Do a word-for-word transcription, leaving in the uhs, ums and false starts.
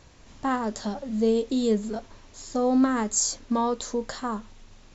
But there is so much more to come.